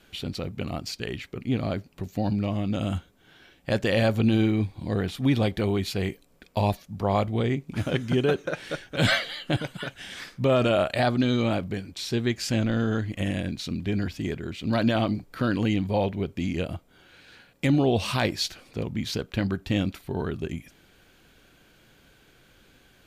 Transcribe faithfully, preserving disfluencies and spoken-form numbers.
since I've been on stage. But, you know, I've performed on uh, at the Avenue, or as we like to always say, off Broadway. Get it? But uh, Avenue, I've been Civic Center and some dinner theaters. And right now I'm currently involved with the uh, Emerald Heist. That'll be September tenth for the